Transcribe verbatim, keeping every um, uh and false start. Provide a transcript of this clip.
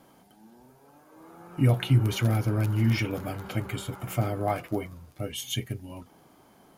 Yockey was rather unusual among thinkers of the far right wing post-Second World War.